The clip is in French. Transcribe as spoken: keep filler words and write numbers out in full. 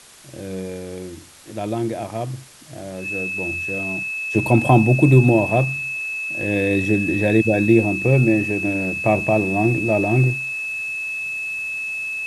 euh, la langue arabe. Euh, je, bon, je, je comprends beaucoup de mots arabes. Euh, je- j'arrive à lire un peu, mais je ne parle pas la langue, la langue.